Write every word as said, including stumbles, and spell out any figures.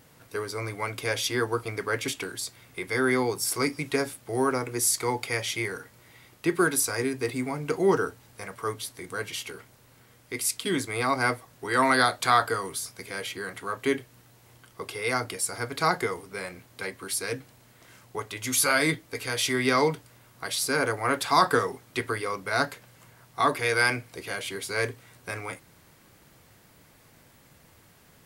There was only one cashier working the registers, a very old, slightly deaf, bored out of his skull cashier. Dipper decided that he wanted to order, then approached the register. "Excuse me, I'll have—" "We only got tacos," the cashier interrupted. "Okay, I guess I'll have a taco, then," Dipper said. "What did you say?" the cashier yelled. "I said I want a taco," Dipper yelled back. "Okay then," the cashier said, then went